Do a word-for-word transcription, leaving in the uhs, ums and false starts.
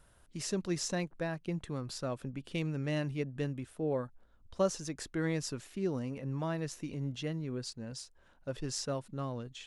He simply sank back into himself and became the man he had been before, plus his experience of feeling and minus the ingenuousness of his self-knowledge.